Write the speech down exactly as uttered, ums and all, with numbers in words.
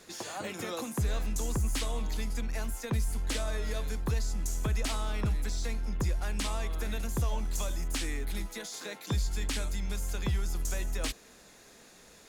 Ey, der Konservendosen-Sound klingt im Ernst ja nicht so geil. Ja, wir brechen bei dir ein und wir schenken dir ein Mic, denn deine Soundqualität klingt ja schrecklich, Dicker. Die mysteriöse Welt der